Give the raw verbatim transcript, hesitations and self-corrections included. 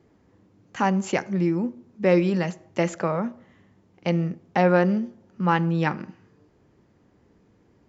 Tan Siak Kew Barry Desker and Aaron Maniam